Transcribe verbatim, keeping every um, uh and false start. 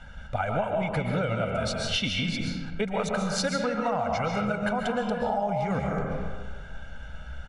By what we can learn of this cheese, it was considerably larger than the continent of all Europe.